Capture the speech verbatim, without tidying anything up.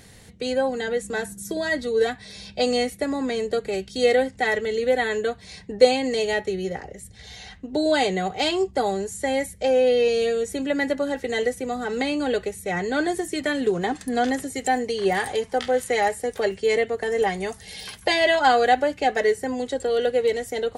Pido una vez más su ayuda en este momento que quiero estarme liberando de negatividades. Bueno, entonces eh, simplemente pues al final decimos amén o lo que sea. No necesitan luna, no necesitan día. Esto pues se hace cualquier época del año. Pero ahora pues que aparece mucho todo lo que viene siendo